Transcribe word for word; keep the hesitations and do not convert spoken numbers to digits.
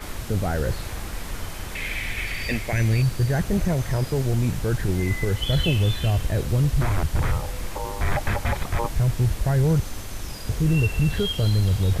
the virus. And finally, the Jackson Town Council will meet virtually for a special workshop at one p m Council's priorities, including the future funding of local